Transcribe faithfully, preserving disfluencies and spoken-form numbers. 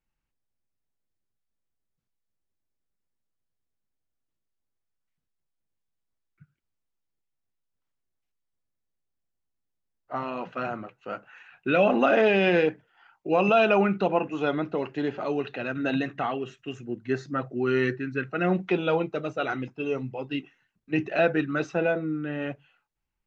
اه فاهمك فاهم. لا والله، والله لو انت برضو زي ما انت قلت لي في اول كلامنا اللي انت عاوز تظبط جسمك وتنزل، فانا ممكن لو انت مثلا عملت لي انبادي نتقابل مثلا،